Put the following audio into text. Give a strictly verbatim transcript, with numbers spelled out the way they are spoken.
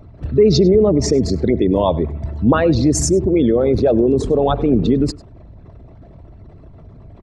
Desde mil novecentos e trinta e nove, mais de cinco milhões de alunos foram atendidos